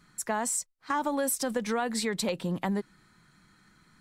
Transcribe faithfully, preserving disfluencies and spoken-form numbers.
Discuss, have a list of the drugs you're taking and the